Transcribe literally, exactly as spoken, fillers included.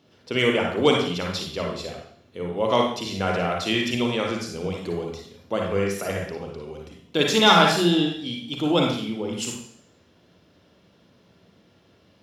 这边有两个问题想请教一下。欸、我要提醒大家，其实听众信箱是只能问一个问题，不然你会塞很多很多的问题。对，尽量还是以一个问题为主。